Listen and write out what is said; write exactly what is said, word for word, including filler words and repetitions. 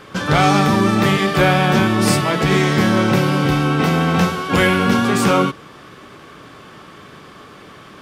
Come with me, dance, my dear. Winter so